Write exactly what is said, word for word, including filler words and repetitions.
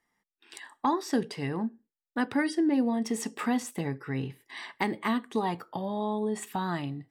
Also, too, a person may want to suppress their grief and act like all is fine,